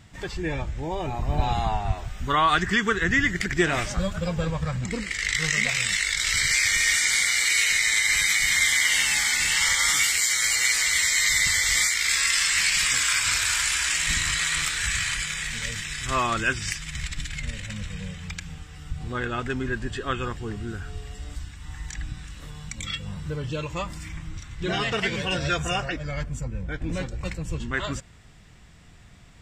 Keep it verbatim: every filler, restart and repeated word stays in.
هادشي ليها فوالا اه برا هذيك اللي هذه اللي قلت لك ديرها ضرب ضربه اخرى هنا ضرب ها العز والله العظيم الا درتي اجر اخويا بالله. دابا الجهه الاخرى لا ضرب ديك الاخرى الجهه الاخرى غتنصل غتنصل